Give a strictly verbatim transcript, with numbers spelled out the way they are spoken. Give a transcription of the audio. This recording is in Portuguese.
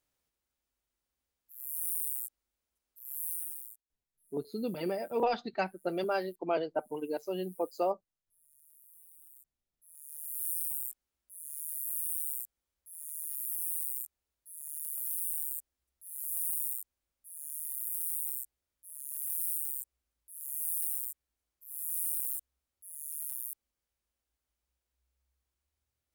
Putz, tudo bem, mas eu gosto de carta também, mas a gente, como a gente tá por ligação, a gente pode só.